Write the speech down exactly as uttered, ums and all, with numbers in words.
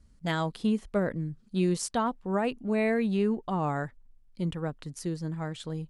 "Now, Keith Burton, you stop right where you are," interrupted Susan harshly.